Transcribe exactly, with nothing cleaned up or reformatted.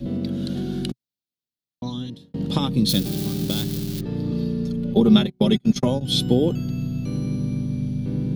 Parking sensors front and back, automatic body control, sport,